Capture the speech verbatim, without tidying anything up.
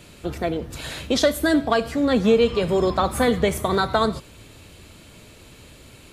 Հիշեցնեմ, պայթյունը երեք է որոտացել դեսպանատան